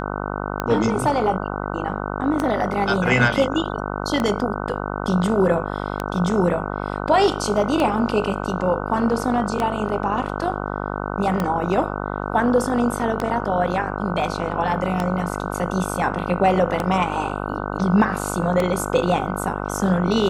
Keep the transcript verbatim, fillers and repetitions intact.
A me Capito? sale l'adrenalina, a me sale l'adrenalina perché lì Adrenalina. succede tutto, ti giuro, ti giuro. Poi c'è da dire anche che tipo quando sono a girare in reparto mi annoio, quando sono in sala operatoria invece ho l'adrenalina schizzatissima perché quello per me è il il massimo dell'esperienza, che sono lì